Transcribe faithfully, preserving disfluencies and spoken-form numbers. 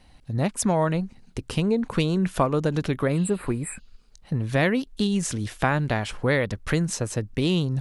The next morning, the king and queen followed the little grains of wheat and very easily found out where the princess had been.